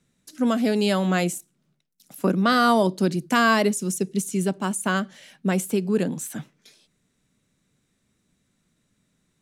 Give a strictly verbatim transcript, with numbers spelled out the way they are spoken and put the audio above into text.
para uma reunião mais formal, autoritária, se você precisa passar mais segurança.